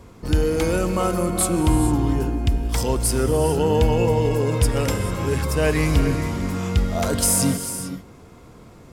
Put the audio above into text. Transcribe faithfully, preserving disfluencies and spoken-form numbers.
منو توی خاطراتم بهترین عکسی